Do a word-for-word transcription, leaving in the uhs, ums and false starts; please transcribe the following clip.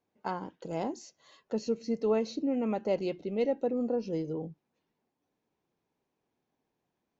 A tres que substitueixin una matèria primera per un residu.